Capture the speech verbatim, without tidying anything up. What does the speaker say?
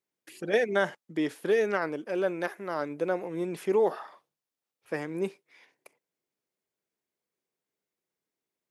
بيفرقنا بيفرقنا عن الآلة إن إحنا عندنا مؤمنين إن في روح، فاهمني؟